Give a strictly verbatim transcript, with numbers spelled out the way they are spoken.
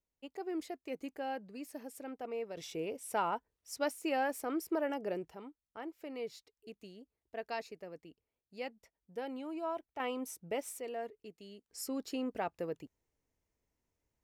एकविंशत्यधिक द्विसहस्रं तमे वर्षे सा स्वस्य संस्मरणग्रन्थम् अन्फिनिश्ड् इति प्रकाशितवती, यत् the New York times best seller इति सूचीं प्राप्तवती।